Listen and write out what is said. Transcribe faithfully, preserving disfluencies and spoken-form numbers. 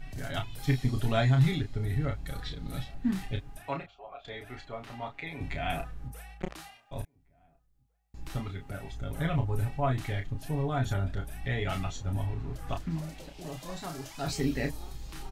Ja, ja sitten niin tulee ihan hillittömiä hyökkäyksiä myös. Hmm. Et onneksi Suomessa ei pysty antamaan kenkää tämmöisiä perusteella. Elämä voi tehdä vaikeaksi, mutta Suomen lainsäädäntö ei anna sitä mahdollisuutta. Hmm. Ulososavuus taas silti,